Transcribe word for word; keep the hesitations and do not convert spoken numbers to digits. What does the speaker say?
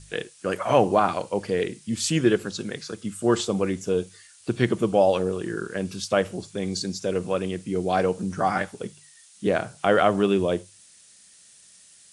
that you're like, oh, wow, okay, you see the difference it makes. Like you force somebody to to pick up the ball earlier and to stifle things instead of letting it be a wide open drive. Like, yeah, I, I really like